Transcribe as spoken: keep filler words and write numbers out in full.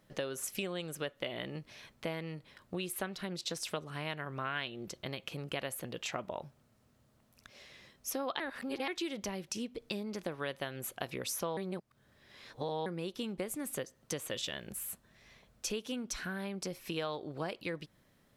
those feelings within, then we sometimes just rely on our mind and it can get us into trouble. So I encourage you to dive deep into the rhythms of your soul or making business decisions, taking time to feel what you're